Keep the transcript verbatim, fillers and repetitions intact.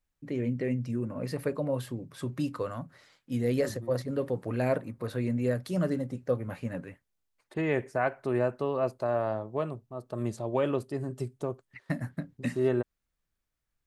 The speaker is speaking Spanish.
y dos mil veintiuno. Ese fue como su, su pico, ¿no? Y de ella se fue Ujú. haciendo popular y pues hoy en día, ¿quién no tiene TikTok? Imagínate. Sí, exacto, ya todo, hasta, bueno, hasta mis abuelos tienen TikTok. Sí,